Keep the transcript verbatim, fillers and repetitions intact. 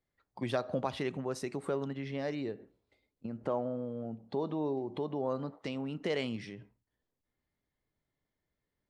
Eu já compartilhei com você que eu fui aluno de engenharia. Então, todo, todo ano tem o Interenge.